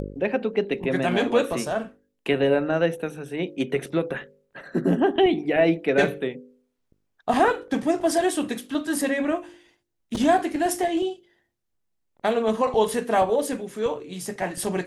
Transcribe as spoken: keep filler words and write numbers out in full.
Deja tú que te Porque quemen también algo puede así. pasar. Que de la nada estás así y te explota. Y ya ahí Te- quedaste. Ajá, te puede pasar eso, te explota el cerebro y ya te quedaste ahí. A lo mejor, o se trabó, se bufeó y se cal-